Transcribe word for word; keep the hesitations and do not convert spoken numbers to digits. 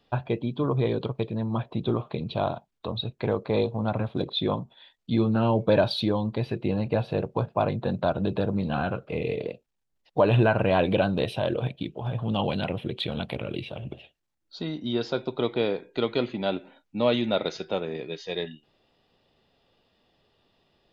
más que títulos y hay otros que tienen más títulos que hinchada. Entonces creo que es una reflexión y una operación que se tiene que hacer pues para intentar determinar eh, cuál es la real grandeza de los equipos. Es una buena reflexión la que realizas, Luis. Sí, y exacto, creo que, creo que al final no hay una receta de, de ser el